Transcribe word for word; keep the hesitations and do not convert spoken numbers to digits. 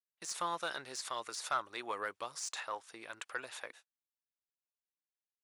His father and his father's family were robust, healthy, and prolific.